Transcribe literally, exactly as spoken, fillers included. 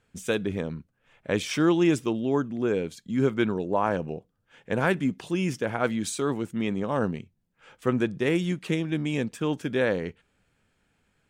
said to him, "As surely as the Lord lives, you have been reliable, and I'd be pleased to have you serve with me in the army. From the day you came to me until today,